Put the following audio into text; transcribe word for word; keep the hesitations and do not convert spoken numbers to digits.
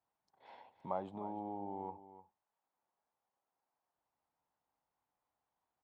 Mas no.